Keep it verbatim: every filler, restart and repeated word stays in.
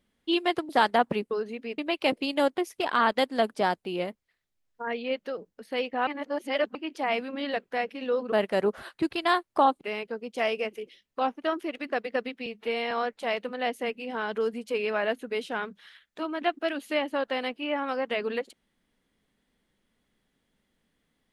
T में तुम ज्यादा रोज ही पी। प्रीफर में कैफीन होता है, इसकी आदत लग जाती है। हाँ ये तो सही कहा मैंने। तो सिर्फ की चाय भी मुझे लगता है कि लोग पर करूँ क्योंकि ना कॉफी। रोकते हैं, क्योंकि चाय कैसी, कॉफी तो हम फिर भी कभी कभी पीते हैं, और चाय तो मतलब ऐसा है कि हाँ रोज ही चाहिए वाला, सुबह शाम। तो मतलब पर उससे ऐसा होता है ना कि हम अगर रेगुलर